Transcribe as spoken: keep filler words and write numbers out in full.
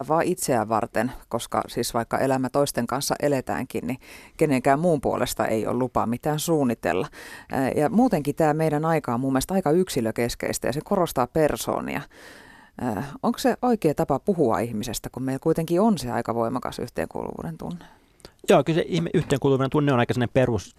vaan itseään varten, koska siis vaikka elämä toisten kanssa eletäänkin, niin kenenkään muun puolesta ei ole lupa mitään suunnitella. Ja muutenkin tämä meidän aika on mun mielestä aika yksilökeskeistä ja se korostaa persoonia. Onko se oikea tapa puhua ihmisestä, kun meillä kuitenkin on se aika voimakas yhteenkuuluvuuden tunne? Joo, kyllä se yhteenkuuluvuuden tunne on aika sellainen perus,